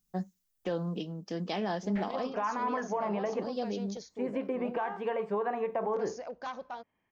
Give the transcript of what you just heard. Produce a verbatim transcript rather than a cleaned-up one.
Trường trường trả lời xin lỗi. காணாமல் போன நிலையில் C C T V காட்சிகளை சோதனையிட்ட போது